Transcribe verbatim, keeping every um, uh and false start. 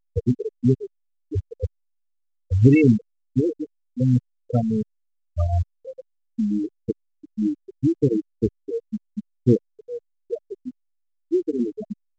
Время самые